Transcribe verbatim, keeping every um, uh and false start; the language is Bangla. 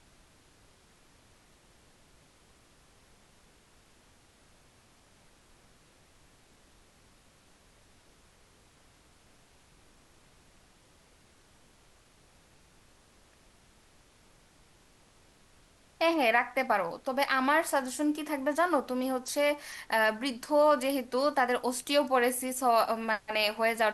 হ্যাঁ হ্যাঁ, রাখতে পারো, তবে আমার সাজেশন কি থাকবে জানো, তুমি হচ্ছে আহ, বৃদ্ধ যেহেতু তাদের অস্টিওপোরোসিস মানে হয়ে যাওয়ার